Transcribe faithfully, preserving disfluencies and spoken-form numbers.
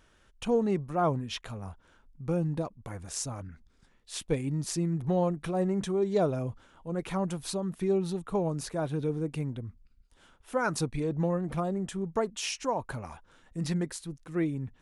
tawny brownish colour, burned up by the sun. Spain seemed more inclining to a yellow, on account of some fields of corn scattered over the kingdom. France appeared more inclining to a bright straw colour, intermixed with green,